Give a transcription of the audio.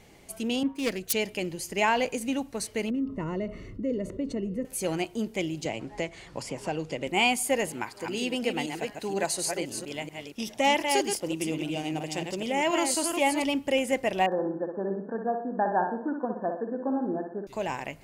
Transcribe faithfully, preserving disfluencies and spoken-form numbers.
investimenti, ricerca industriale e sviluppo sperimentale della specializzazione intelligente, ossia salute e benessere, smart living e manifattura sostenibile. Il terzo, disponibile un milione e novecentomila euro, sostiene le imprese per la realizzazione di progetti basati sul concetto di economia circolare.